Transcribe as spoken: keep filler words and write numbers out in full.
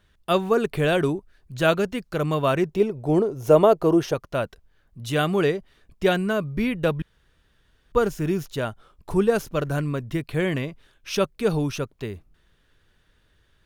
अव्वल खेळाडू जागतिक क्रमवारीतील गुण जमा करू शकतात, ज्यामुळे त्यांना बी.डब्ल्यू. सुपर सिरीजच्या खुल्या स्पर्धांमध्ये खेळणे शक्य होऊ शकते.